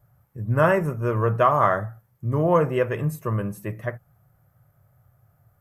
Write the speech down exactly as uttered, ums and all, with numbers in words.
Neither the radar nor the other instruments detected